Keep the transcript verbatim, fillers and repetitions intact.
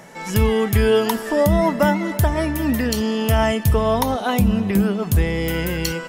Dù đường phố vắng tanh đừng ngại có anh đưa về,